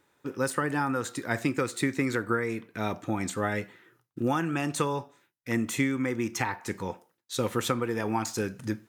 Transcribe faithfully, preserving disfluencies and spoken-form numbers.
let's write down those two. I think those two things are great uh, points, right? One, mental, and two, maybe tactical. So for somebody that wants to d-